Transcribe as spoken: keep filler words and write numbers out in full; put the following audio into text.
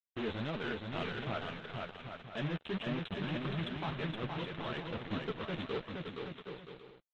Here's another, here's another cut, cut, cut, and Mister Chen is in his pocket, looks like a piece of crystal.